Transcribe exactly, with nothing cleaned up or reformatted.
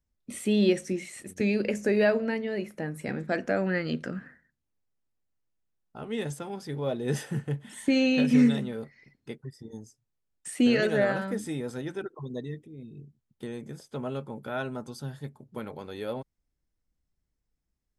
Sí, estoy, estoy, estoy a un año de distancia, me falta un añito. Ah, mira, estamos iguales. Casi un Sí, año. Qué coincidencia. sí, Pero o mira, la verdad es que sea, sí. O sea, yo te recomendaría que, que intentes tomarlo con calma. Tú sabes que, cu- bueno, cuando llevamos